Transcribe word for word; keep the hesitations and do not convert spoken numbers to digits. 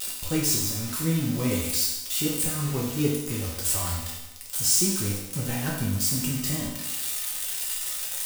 places and green ways, she had found what he had failed to find, the secret of happiness and content.